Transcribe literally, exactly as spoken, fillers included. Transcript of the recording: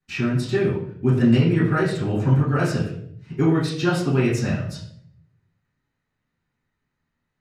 insurance too, with the Name Your Price tool from Progressive. It works just the way it sounds.